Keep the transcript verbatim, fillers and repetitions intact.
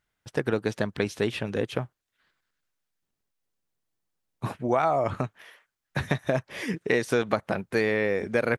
Este creo que está en PlayStation, de hecho. ¡Wow! Eso es bastante de